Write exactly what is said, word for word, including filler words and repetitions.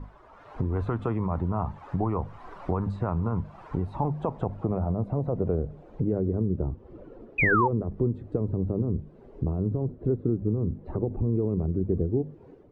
외설적인 말이나 모욕, 원치 않는 이 성적 접근을 하는 상사들을 이야기합니다. 어, 이런 나쁜 직장 상사는 만성 스트레스를 주는 작업 환경을 만들게 되고